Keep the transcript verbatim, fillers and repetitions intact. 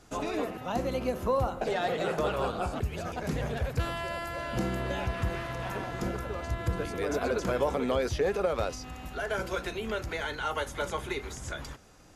Freiwillige vor. Die eigene von uns. Jetzt alle zwei Wochen ein neues Schild oder was? Leider hat heute niemand mehr einen Arbeitsplatz auf Lebenszeit.